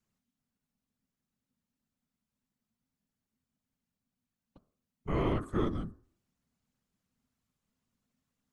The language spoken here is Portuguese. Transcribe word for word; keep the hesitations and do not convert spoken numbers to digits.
Ah, cara.